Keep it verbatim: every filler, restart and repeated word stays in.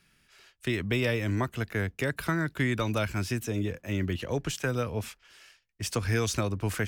Ben jij een makkelijke kerkganger? Kun je dan daar gaan zitten en je, en je een beetje openstellen? Of is toch heel snel de professionele